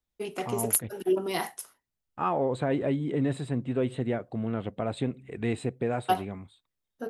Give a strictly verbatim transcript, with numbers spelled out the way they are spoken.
evita que Ah, se ok. expanda la humedad. Ah, o sea, ahí, ahí, en ese sentido ahí sería como una reparación de ese pedazo, digamos.